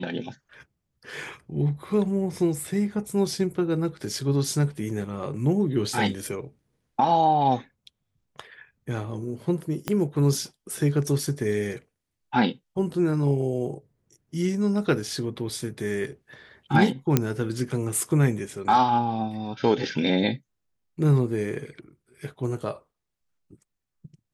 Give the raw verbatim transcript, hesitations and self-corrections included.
なります。僕はもうその生活の心配がなくて仕事しなくていいなら農業したはい。いんですよ。あいや、もう本当に今このし生活をしてて、あ、はい、本当にあの、家の中で仕事をしてて、はい。日光に当たる時間が少ないんですよね。ああ、そうですね。なので、えこうなんか、